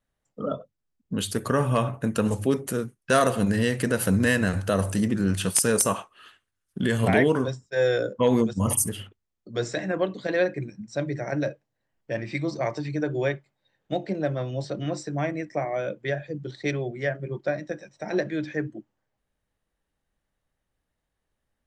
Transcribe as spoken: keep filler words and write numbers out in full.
لا، مش تكرهها، انت المفروض تعرف ان هي كده فنانة، بتعرف تجيب الشخصية صح، ليها معاك، دور بس قوي بس ومؤثر. بس احنا برضو خلي بالك الانسان بيتعلق، يعني في جزء عاطفي كده جواك. ممكن لما ممثل ممثل معين يطلع بيحب الخير وبيعمل وبتاع، انت تتعلق بيه وتحبه.